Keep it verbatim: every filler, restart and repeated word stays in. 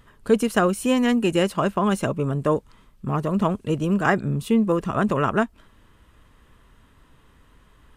佢接受 C N N 記者採訪嘅時候，被問到馬總統，你點解唔宣布台灣獨立呢？